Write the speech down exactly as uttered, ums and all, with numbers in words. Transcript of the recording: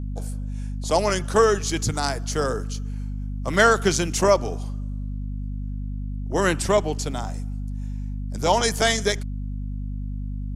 So I want to encourage you tonight, church. America's in trouble. We're in trouble tonight. And the only thing that